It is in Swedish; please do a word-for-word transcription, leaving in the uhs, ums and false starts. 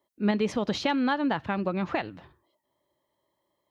Men det är svårt att känna den där framgången själv.